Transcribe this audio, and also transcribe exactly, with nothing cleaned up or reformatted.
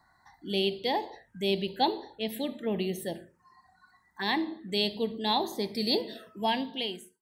Later, they become a food producer and they could now settle in one place.